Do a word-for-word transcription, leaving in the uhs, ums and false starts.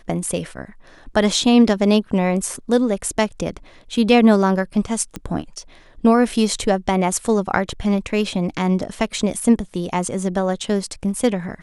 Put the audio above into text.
been safer. But ashamed of an ignorance little expected, she dared no longer contest the point, nor refused to have been as full of arch penetration and affectionate sympathy as Isabella chose to consider her.